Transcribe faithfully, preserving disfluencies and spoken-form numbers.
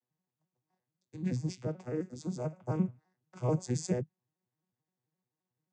In diesem Stadtteil, so sagt man, traut sich selbst